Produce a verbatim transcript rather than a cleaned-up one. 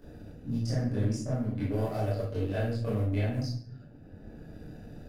Dicha entrevista motivó a las autoridades colombianas